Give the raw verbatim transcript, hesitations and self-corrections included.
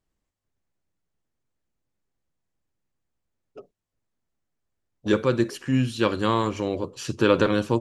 Il n'y a pas d'excuse, il n'y a rien. Genre, c'était la dernière fois